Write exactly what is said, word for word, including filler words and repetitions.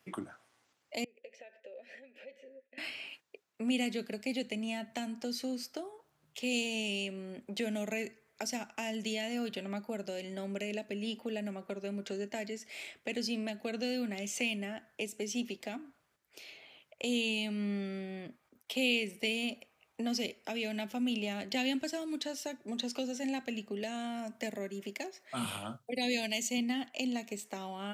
película. Exacto. Pues, mira, yo creo que yo tenía tanto susto que mm, yo no... Re- o sea, al día de hoy yo no me acuerdo del nombre de la película, no me acuerdo de muchos detalles, pero sí me acuerdo de una escena específica em, que es de, no sé, había una familia, ya habían pasado muchas, muchas cosas en la película terroríficas, Ajá. pero había una escena en la que estaba